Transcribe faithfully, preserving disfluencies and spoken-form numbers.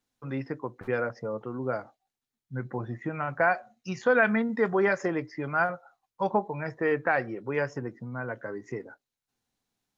donde dice copiar hacia otro lugar. Me posiciono acá y solamente voy a seleccionar, ojo con este detalle, voy a seleccionar la cabecera.